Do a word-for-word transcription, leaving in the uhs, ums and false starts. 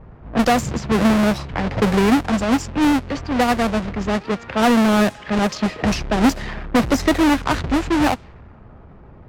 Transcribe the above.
Und das ist wohl immer noch ein Problem. Ansonsten ist die Lage aber, wie gesagt, jetzt gerade mal relativ entspannt. Noch bis Viertel nach acht dürfen wir auch